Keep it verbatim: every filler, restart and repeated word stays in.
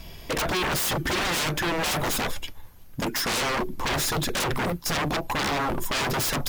Apple is superior to Microsoft. The trial posted a good sample count for the subset